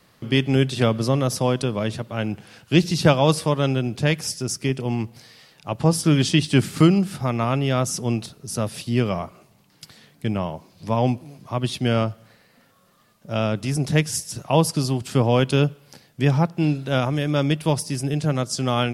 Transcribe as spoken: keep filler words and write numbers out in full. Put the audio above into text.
Gebet nötig, aber besonders heute, weil ich habe einen richtig herausfordernden Text. Es geht um Apostelgeschichte fünf, Hananias und Sapphira. Genau. Warum habe ich mir äh, diesen Text ausgesucht für heute? Wir hatten, äh, haben ja immer mittwochs diesen internationalen